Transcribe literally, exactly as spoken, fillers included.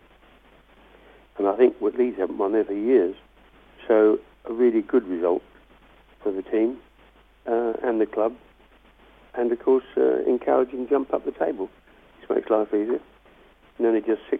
And I think what Leeds haven't won there for years. So a really good result for the team uh, and the club. And, of course, uh, encouraging jump up the table, which makes life easier. And only just six